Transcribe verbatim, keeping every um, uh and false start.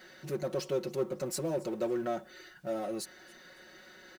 На то, что это твой потенциал, это довольно...